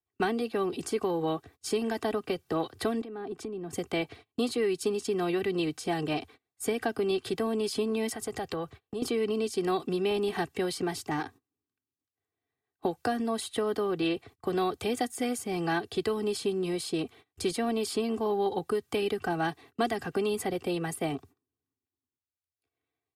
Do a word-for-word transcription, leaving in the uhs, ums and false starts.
マンリギョンいち号を新型ロケットチョンリマいちに乗せてにじゅういちにちの夜に打ち上げ、正確に軌道に進入させたとにじゅうににちの未明に発表しました。北韓の主張通り、この偵察衛星が軌道に進入し、地上に信号を送っているかはまだ確認されていません。